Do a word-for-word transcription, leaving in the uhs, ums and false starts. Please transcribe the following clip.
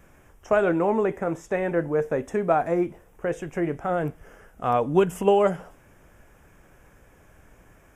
Trailer normally comes standard with a two by eight pressure treated pine uh, wood floor.